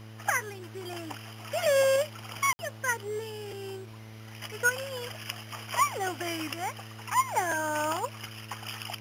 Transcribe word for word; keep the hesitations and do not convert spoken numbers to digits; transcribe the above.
Cuddling, Billy. Billy! You're cuddling. You're going to eat. Hello, baby. Hello.